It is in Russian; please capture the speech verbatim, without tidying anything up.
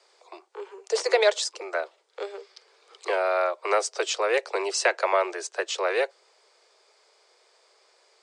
Угу. То есть ты коммерческий? Да. Угу. Uh, у нас сто человек, но не вся команда из ста человек.